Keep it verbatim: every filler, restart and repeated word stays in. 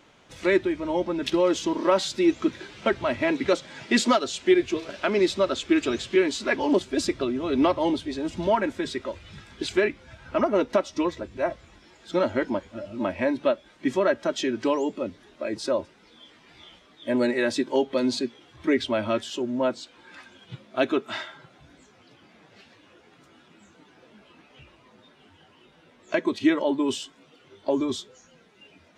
afraid to even open the door. It's so rusty, it could hurt my hand, because it's not a spiritual, I mean, it's not a spiritual experience. It's like almost physical, you know, not almost physical, it's more than physical. It's very, I'm not going to touch doors like that. It's going to hurt my, uh, my hands, but before I touch it, the door opened by itself. And when it, as it opens, it breaks my heart so much. I could, I could hear all those, all those